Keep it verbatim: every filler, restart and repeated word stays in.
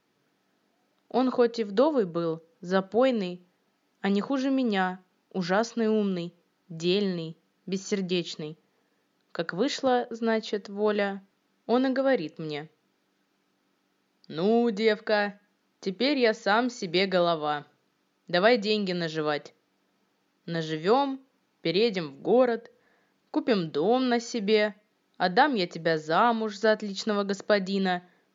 Он хоть и вдовый был, запойный, а не хуже меня, ужасный умный, дельный, бессердечный. Как вышла, значит, воля, он и говорит мне: «Ну, девка, теперь я сам себе голова. Давай деньги наживать. Наживем, переедем в город, купим дом на себе, отдам я тебя замуж за отличного господина,